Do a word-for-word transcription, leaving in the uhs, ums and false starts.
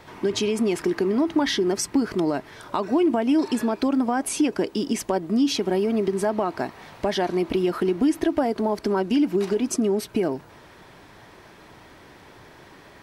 Но через несколько минут машина вспыхнула. Огонь валил из моторного отсека и из-под днища в районе бензобака. Пожарные приехали быстро, поэтому автомобиль выгореть не успел.